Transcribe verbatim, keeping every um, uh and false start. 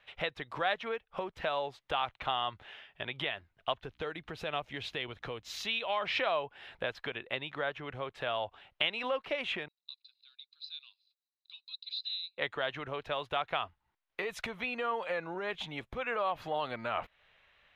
Head to graduate hotels dot com. And again, up to thirty percent off your stay with code C R Show. That's good at any Graduate Hotel, any location. Up to thirty percent off. Go book your stay at graduate hotels dot com. It's Covino and Rich, and you've put it off long enough.